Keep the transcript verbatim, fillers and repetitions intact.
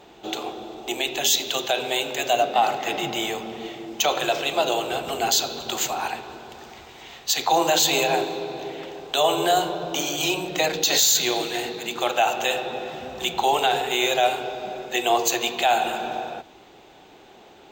di mettersi totalmente dalla parte di Dio, ciò che la prima donna non ha saputo fare. Seconda sera, donna di intercessione. Vi ricordate? L'icona era le nozze di Cana.